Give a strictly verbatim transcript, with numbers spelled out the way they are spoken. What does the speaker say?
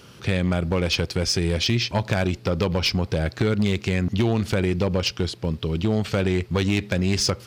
helyen már balesetveszélyes is, akár itt a Dabas Motel környékén, Gyón felé, Dabas központtól Gyón felé, vagy éppen észak